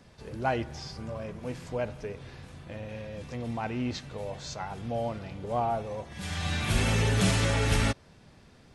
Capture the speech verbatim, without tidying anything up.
Light, no es muy fuerte. Eh, tengo marisco, salmón, lenguado.